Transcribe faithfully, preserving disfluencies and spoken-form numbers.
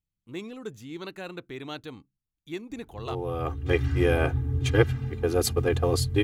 നിങ്ങളുടെ ജീവനക്കാരന്റെ പെരുമാറ്റം എന്തിന് കൊള്ളാം? We'll uh, make the uh, trip because that's what they tell us to do.